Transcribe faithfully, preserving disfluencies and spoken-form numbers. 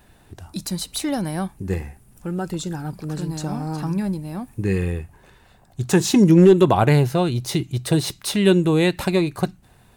이천십칠 년에요? 네. 얼마 되진 않았구나. 그러네요. 진짜. 작년이네요. 네. 이천십육 년도 말에 해서 이천십칠 년도에 타격이 컸,